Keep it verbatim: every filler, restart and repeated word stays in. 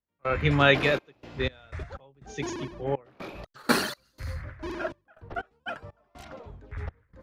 Or he might get the, the, uh, the COVID sixty-four.